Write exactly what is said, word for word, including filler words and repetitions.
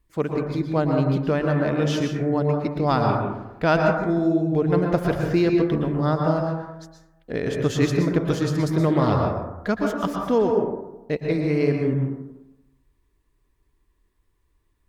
φορετική που ανήκει το ένα μέλος ή που ανήκει το άλλο. Κάτι που μπορεί να μεταφερθεί από την ομάδα ε, στο σύστημα και από το σύστημα στην ομάδα. Κάπως αυτό... Ε, ε,